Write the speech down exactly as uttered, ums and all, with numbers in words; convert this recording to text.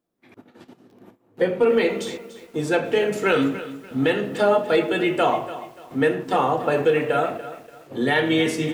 Peppermint is obtained from Mentha piperita, Mentha piperita, Lamiaceae